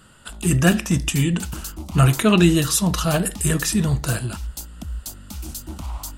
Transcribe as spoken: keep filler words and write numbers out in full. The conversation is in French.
et d'altitude dans les cordillères centrales et occidentales.